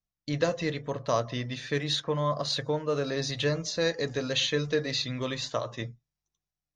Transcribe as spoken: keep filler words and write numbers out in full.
I dati riportati differiscono a seconda delle esigenze e delle scelte dei singoli Stati.